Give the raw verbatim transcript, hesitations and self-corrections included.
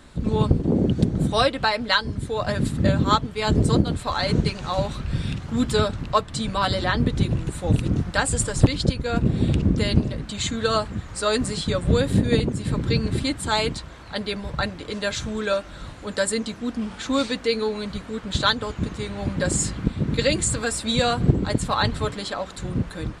nur Freude beim Lernen vor, äh, haben werden, sondern vor allen Dingen auch gute, optimale Lernbedingungen vorfinden. Das ist das Wichtige, denn die Schüler sollen sich hier wohlfühlen. Sie verbringen viel Zeit an dem, an, in der Schule und da sind die guten Schulbedingungen, die guten Standortbedingungen das Geringste, was wir als Verantwortliche auch tun können.